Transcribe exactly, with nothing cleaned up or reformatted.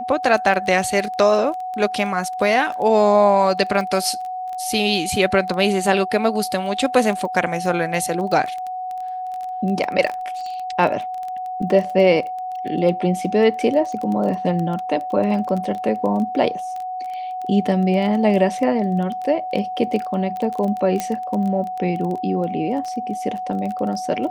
tratar de hacer todo lo que más pueda o de pronto, s- si, si de pronto me dices algo que me guste mucho, pues enfocarme solo en ese lugar. Ya, mira, a ver, desde el principio de Chile, así como desde el norte, puedes encontrarte con playas. Y también la gracia del norte es que te conecta con países como Perú y Bolivia, si quisieras también conocerlo.